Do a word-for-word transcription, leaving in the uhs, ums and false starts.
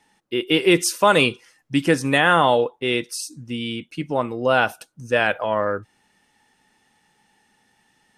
it, it, it's funny because now it's the people on the left that are